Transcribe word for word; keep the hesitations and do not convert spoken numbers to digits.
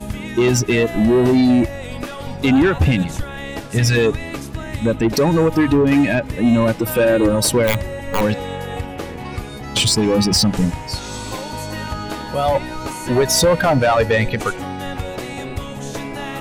is it really, in your opinion, is it that they don't know what they're doing at, you know, at the Fed or elsewhere, or or is it something else? Well, with Silicon Valley Bank in particular,